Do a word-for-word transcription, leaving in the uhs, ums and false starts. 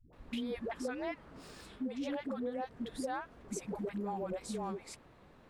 puis personnel. Mais je dirais qu'au-delà de tout ça, c'est complètement en relation avec